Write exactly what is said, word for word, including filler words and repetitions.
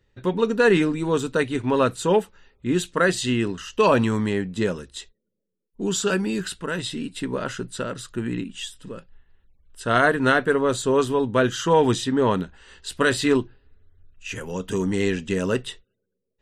поблагодарил его за таких молодцов и спросил, что они умеют делать. — У самих спросите, ваше царское величество. Царь наперво созвал Большого Семена, спросил: — Чего ты умеешь делать?